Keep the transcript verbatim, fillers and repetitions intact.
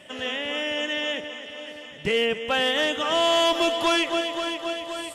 दे पैगाम कोई